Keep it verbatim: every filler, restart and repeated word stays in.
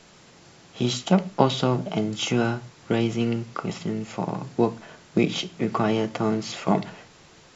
his job also ensures raising for work which requires tones from